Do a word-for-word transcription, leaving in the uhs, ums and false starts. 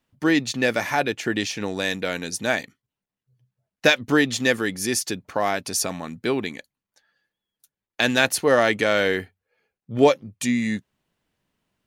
bridge never had a traditional landowner's name. That bridge never existed prior to someone building it. And that's where I go, what do you